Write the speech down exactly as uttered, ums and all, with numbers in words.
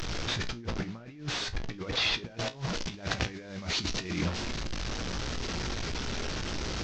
los estudios primarios, el bachillerato y la carrera de magisterio.